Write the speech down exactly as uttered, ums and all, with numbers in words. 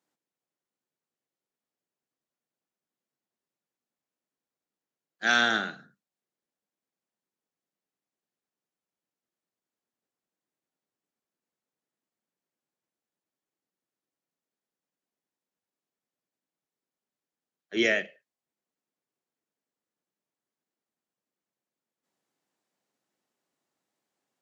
Ah. Bien.